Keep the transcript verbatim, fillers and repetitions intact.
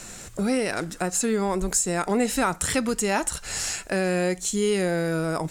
Oui, absolument. Donc c'est en effet un très beau théâtre euh, qui est euh, en